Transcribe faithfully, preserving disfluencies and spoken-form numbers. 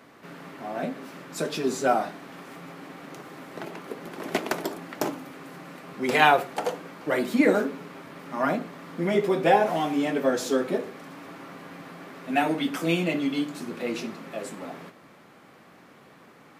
all right, such as uh, we have right here, all right, we may put that on the end of our circuit, and that will be clean and unique to the patient as well.